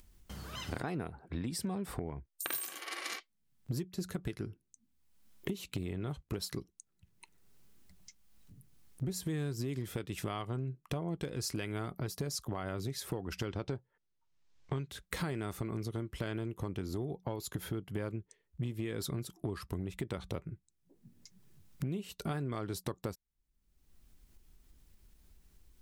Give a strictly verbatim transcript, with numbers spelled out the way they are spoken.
Rainer, lies mal vor. Siebtes Kapitel. Ich gehe nach Bristol. Bis wir segelfertig waren, dauerte es länger, als der Squire sich's vorgestellt hatte, und keiner von unseren Plänen konnte so ausgeführt werden, wie wir es uns ursprünglich gedacht hatten. Nicht einmal des Doktors